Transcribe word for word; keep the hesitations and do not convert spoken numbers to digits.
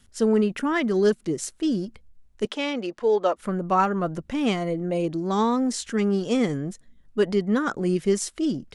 So when he tried to lift his feet, the candy pulled up from the bottom of the pan and made long, stringy ends, but did not leave his feet.